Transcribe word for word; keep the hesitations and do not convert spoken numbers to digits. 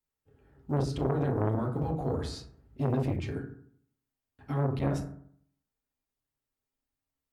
restore their remarkable course in the future. Our guest